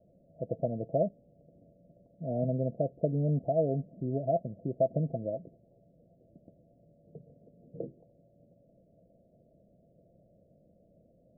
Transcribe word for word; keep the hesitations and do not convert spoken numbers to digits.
at the front of the car. And I'm going to press plugging in power and see what happens, see if that pin comes out.